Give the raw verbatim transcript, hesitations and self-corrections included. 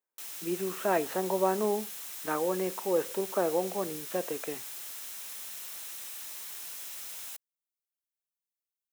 Birusa izango banu, dagoeneko eztulka egongo nintzateke.